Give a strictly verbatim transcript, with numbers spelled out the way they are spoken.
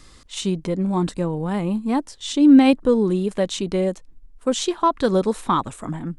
She didn't want to go away, yet she made believe that she did, for she hopped a little farther from him.